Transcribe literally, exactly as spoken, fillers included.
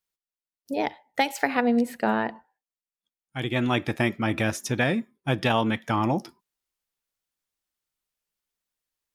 Yeah. Thanks for having me, Scott. I'd again like to thank my guest today, Adele McDonald.